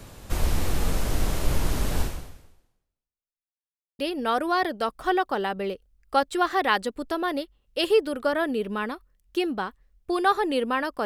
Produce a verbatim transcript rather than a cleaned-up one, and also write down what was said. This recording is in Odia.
ନରୱାର ଦଖଲ କଲାବେଳେ କଚୱାହା ରାଜପୁତମାନେ ଏହି ଦୁର୍ଗର ନିର୍ମାଣ କିମ୍ବା ପୁନଃନିର୍ମାଣ